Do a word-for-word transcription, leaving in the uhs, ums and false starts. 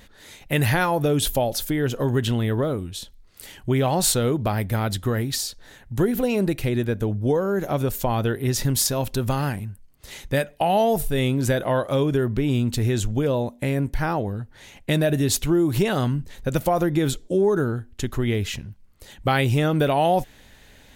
and how those false fears originally arose. We also, by God's grace, briefly indicated that the Word of the Father is Himself divine, that all things that are owe their being to His will and power, and that it is through Him that the Father gives order to creation. By Him that all